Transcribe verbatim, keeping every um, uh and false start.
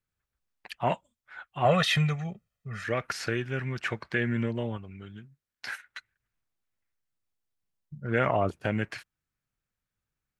A- Ama şimdi bu rock sayılır mı çok da emin olamadım böyle. Ve alternatif.